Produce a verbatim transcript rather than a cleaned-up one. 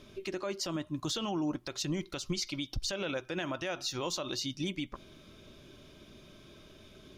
riikide kaitseametniku sõnul uuritakse nüüd, kas miski viitab sellele, et Venemaa teadis või osalesid Liibi